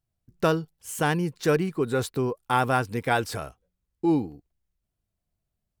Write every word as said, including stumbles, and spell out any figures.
तल सानी चरीको जस्तो आवाज निकाल्छ, ऊ।